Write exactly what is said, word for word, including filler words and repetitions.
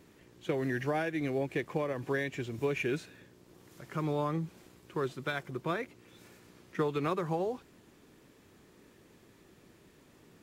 So when you're driving, it won't get caught on branches and bushes. I come along towards the back of the bike, drilled another hole,